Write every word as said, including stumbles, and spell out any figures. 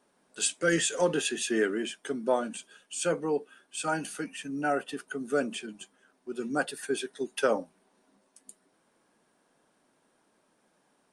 The "Space Odyssey" series combines several science fiction narrative conventions with a metaphysical tone.